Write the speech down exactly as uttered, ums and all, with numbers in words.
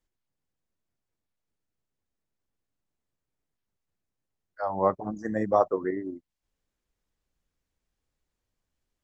क्या हुआ? कौन सी नई बात हो गई?